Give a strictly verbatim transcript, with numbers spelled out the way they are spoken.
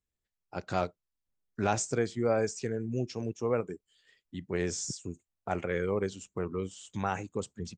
Acá las tres ciudades tienen mucho, mucho verde y pues sus alrededores, sus pueblos mágicos principales